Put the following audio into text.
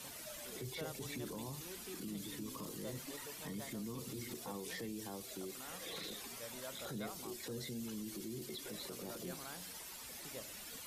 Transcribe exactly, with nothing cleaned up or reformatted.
It's check this sheet off, you just look at this, and if you notice, I'll show you how to connect it. First thing you need to do is press the button.